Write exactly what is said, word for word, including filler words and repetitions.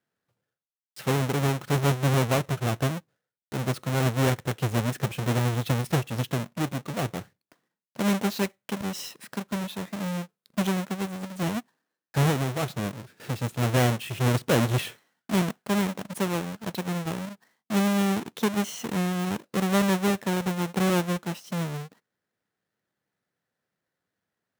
Swoją drogą, kto z nas bywał w Alpach latem, ten doskonale wie, jak takie zjawiska przebiegają w rzeczywistości, zresztą nie tylko w Alpach. Pamiętasz, jak kiedyś w Karkonoszach e, możemy powiedzieć gdzie? No, no właśnie, ja się zastanawiałem, czy się nie rozpędzisz. Nie, no, pamiętam, co wolno, a czego nie wolno. Niemniej kiedyś e, urwano wielka lodowa bryła wielkości, nie wiem,